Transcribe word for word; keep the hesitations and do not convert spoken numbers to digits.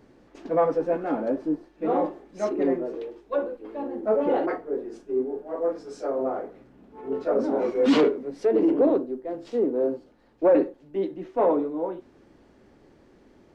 Eravamo stasannare, is no, not getting... Well, okay. Blackbird, Steve, what, what is the cell like? Can you tell us no, the, the cell is good, you can see. There's, well, be, before, you know,